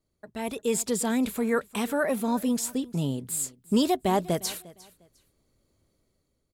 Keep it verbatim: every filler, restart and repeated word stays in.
Our bed is designed for your ever-evolving sleep needs. Need a bed that's